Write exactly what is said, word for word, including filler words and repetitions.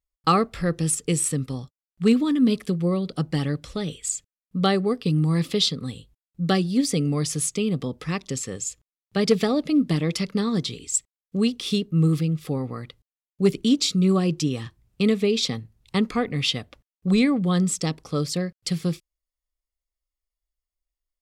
Our purpose is simple. We want to make the world a better place by working more efficiently, by using more sustainable practices, by developing better technologies. We keep moving forward. With each new idea, innovation, and partnership, we're one step closer to fulfilling